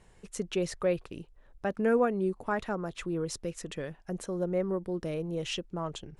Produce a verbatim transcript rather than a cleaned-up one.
Jess greatly, but no one knew quite how much we respected her until the memorable day near Ship Mountain.